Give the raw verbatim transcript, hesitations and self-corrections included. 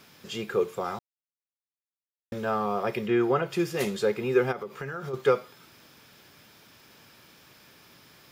G-code file. And uh, I can do one of two things. I can either have a printer hooked up